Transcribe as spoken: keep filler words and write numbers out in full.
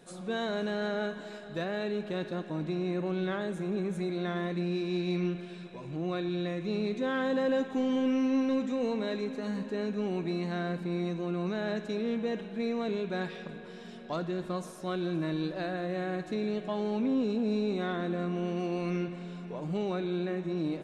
حسبانا ذلك تقدير العزيز العليم وهو الذي جعل لكم النجوم لتهتدوا بها في ظلمات البر والبحر قد فصلنا الآيات لقوم يعلمون وهو الذي